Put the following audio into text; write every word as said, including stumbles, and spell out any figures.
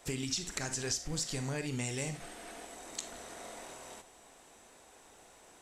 felicit că ați răspuns chemării mele